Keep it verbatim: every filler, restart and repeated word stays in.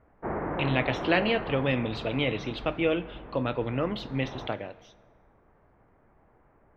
En la castlania trobem els Banyeres i els Papiol com a cognoms més destacats.